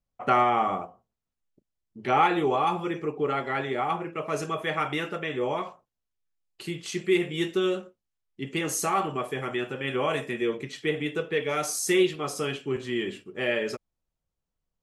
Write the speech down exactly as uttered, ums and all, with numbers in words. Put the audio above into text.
Tá galho, árvore, procurar galho e árvore para fazer uma ferramenta melhor que te permita e pensar numa ferramenta melhor, entendeu? Que te permita pegar seis maçãs por dia. É,